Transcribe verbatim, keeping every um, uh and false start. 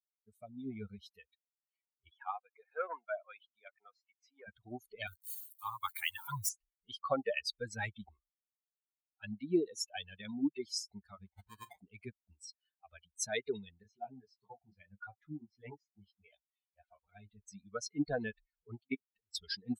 eine Familie richtet. »Ich habe Gehirn bei euch diagnostiziert«, ruft er, »aber keine Angst, ich konnte es beseitigen.« Andil ist einer der mutigsten Karikaturisten Ägyptens, aber die Zeitungen des Landes drucken seine Cartoons längst nicht mehr. Er verbreitet sie übers Internet und liegt inzwischen in